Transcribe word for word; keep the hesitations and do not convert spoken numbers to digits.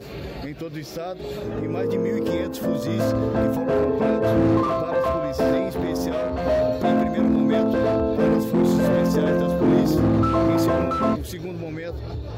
em todo o estado e mais de mil e quinhentos fuzis que foram comprados para as polícias, em especial, em primeiro momento, para as forças especiais das polícias, em segundo, em segundo momento,